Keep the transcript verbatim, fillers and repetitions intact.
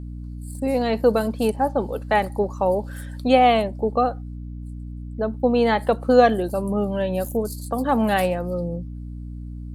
คือยังไง คือบางทีถ้าสมมุติแฟนกูเขาแย่ กูก็ แล้วกูมีนัดกับเพื่อนหรือกับมึง อะไรอย่างเงี้ย กูต้องทำไงอะมึง?